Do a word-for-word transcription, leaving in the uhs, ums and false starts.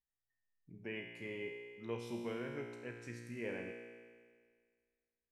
de que los superhéroes existieran